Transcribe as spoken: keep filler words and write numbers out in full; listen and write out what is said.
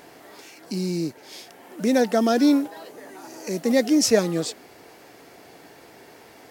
Y viene al camarín, eh, tenía quince años.